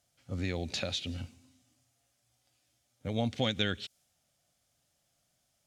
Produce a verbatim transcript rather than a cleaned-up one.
of the Old Testament. At one point, they're